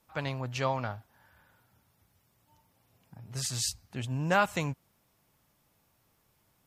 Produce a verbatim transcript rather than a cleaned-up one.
happening with Jonah. This is, there's nothing